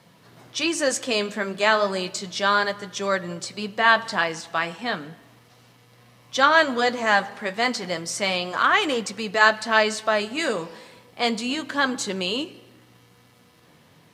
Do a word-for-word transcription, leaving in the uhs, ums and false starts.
Jesus came from Galilee to John at the Jordan to be baptized by him. John would have prevented him, saying, "I need to be baptized by you, and do you come to me?"